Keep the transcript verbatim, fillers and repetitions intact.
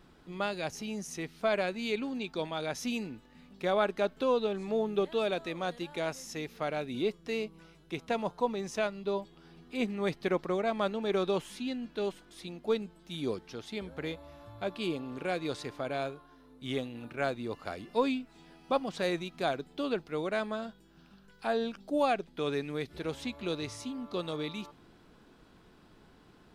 Magazine Sefaradí, el único magazine que abarca todo el mundo, toda la temática sefaradí. Este que estamos comenzando es nuestro programa número doscientos cincuenta y ocho, siempre aquí en Radio Sefarad y en Radio High. Hoy vamos a dedicar todo el programa al cuarto de nuestro ciclo de cinco novelistas